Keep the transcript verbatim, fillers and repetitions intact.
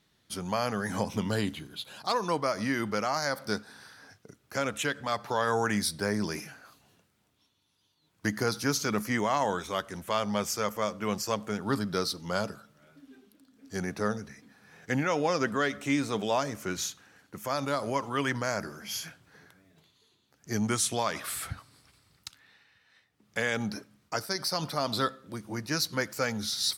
and minoring on the majors. I don't know about you, but I have to kind of check my priorities daily, because just in a few hours I can find myself out doing something that really doesn't matter in eternity. And you know, one of the great keys of life is to find out what really matters in this life. And I think sometimes there, we, we just make things